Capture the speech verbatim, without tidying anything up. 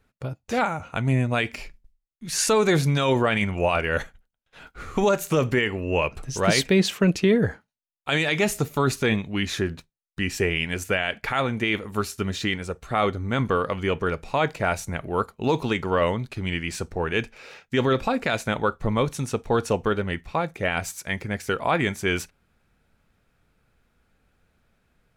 But yeah, I mean, like, so there's no running water. What's the big whoop, it's right? The space frontier. I mean, I guess the first thing we should be saying is that Kyle and Dave versus the Machine is a proud member of the Alberta Podcast Network, locally grown, community supported. The Alberta Podcast Network promotes and supports Alberta-made podcasts and connects their audiences